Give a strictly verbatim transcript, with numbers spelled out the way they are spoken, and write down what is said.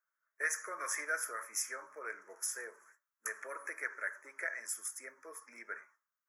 Es conocida su afición por el boxeo, deporte que practica en sus tiempos libre.